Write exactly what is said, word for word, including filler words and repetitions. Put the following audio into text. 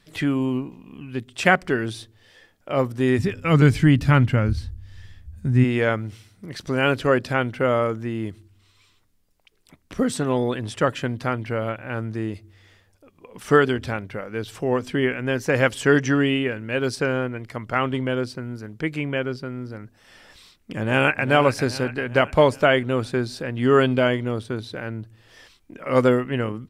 to the chapters of the th- other three tantras, the um, explanatory tantra, the personal instruction tantra, and the further tantra. There's four, three, and then they have surgery and medicine and compounding medicines and picking medicines and and ana- analysis, and, and, and, uh, pulse diagnosis and urine diagnosis and other, you know,